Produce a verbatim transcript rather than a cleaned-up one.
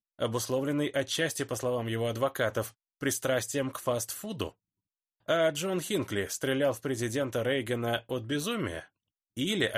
обусловленный отчасти, по словам его адвокатов, пристрастием к фастфуду. А Джон Хинкли стрелял в президента Рейгана от безумия? Или